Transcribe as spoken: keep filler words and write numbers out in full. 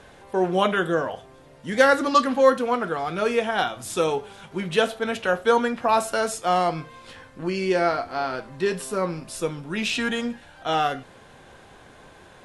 for Wonder Girl. You guys have been looking forward to Wonder Girl. I know you have. So we've just finished our filming process. Um, we uh, uh, did some some reshooting. Uh,